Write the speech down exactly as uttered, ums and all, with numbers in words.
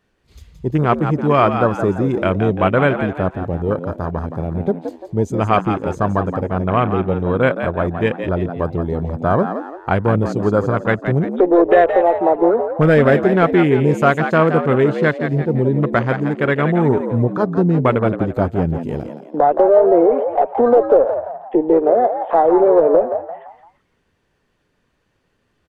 ඉතින් අපි හිතුවා අද දවසේදී මේ බඩවැල් පිළිකා පිළිබඳව කතා බහ කරන්නට. මේ සඳහා අපි සම්බන්ධ කරගන්නවා මෙල්බන් නුවර වෛද්‍ය ලලිත් බදුල්ලිය මහතාව. අයබෝන් සුබ දවසක් වයිතුනේ. සුබ දවසක් මගුල්. හොඳයි වයිතුනේ අපි මේ සාකච්ඡාවට ප්‍රවේශයක් විදිහට මුලින්ම පැහැදිලි කරගමු මොකක්ද මේ බඩවැල් පිළිකා කියන්නේ කියලා. බඩවැලේ ඇතුළත තිබෙන ශරීරවල